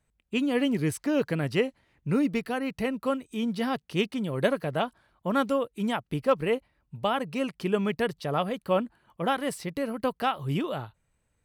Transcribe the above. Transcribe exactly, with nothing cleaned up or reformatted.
ᱤᱧ ᱟᱹᱰᱤᱧ ᱨᱟᱹᱥᱠᱟᱹ ᱟᱠᱟᱱᱟ ᱡᱮ ᱱᱩᱭ ᱵᱮᱠᱟᱨᱤ ᱴᱷᱮᱱ ᱠᱷᱚᱱ ᱤᱧ ᱡᱟᱦᱟᱸ ᱠᱮᱠ ᱤᱧ ᱚᱰᱟᱨ ᱟᱠᱟᱫᱟ ᱚᱱᱟ ᱫᱚ ᱤᱧᱟᱹᱜ ᱯᱤᱠᱟᱯ ᱨᱮ ᱵᱟᱨ ᱜᱮᱞ ᱠᱤᱞᱳᱢᱤᱴᱟᱨ ᱪᱟᱞᱟᱣ ᱦᱮᱡ ᱠᱷᱚᱱ ᱚᱲᱟᱜ ᱨᱮ ᱥᱮᱴᱮᱨ ᱦᱚᱴᱚ ᱠᱟᱜ ᱦᱩᱭᱩᱜᱼᱟ ᱾